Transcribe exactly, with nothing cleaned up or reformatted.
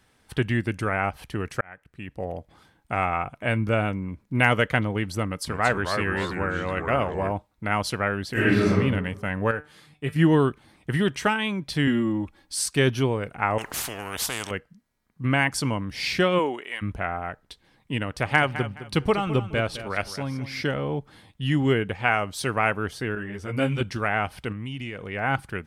to do the draft to attract people. Uh, and then now that kind of leaves them at Survivor, Survivor Series, Series where you're like, oh, well, now Survivor Series doesn't mean anything. Where if you were if you were trying to schedule it out for, say, like maximum show impact, you know, to have the to put on the best wrestling show, you would have Survivor Series and then the draft immediately after